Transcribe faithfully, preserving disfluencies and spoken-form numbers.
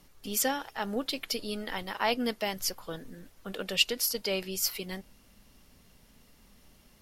Dieser ermutigte ihn, eine eigene Band zu gründen, und unterstützte Davies finanziell.